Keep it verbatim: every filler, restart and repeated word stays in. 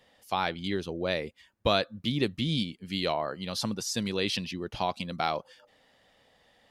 five years away. But B two B V R, you know, some of the simulations you were talking about,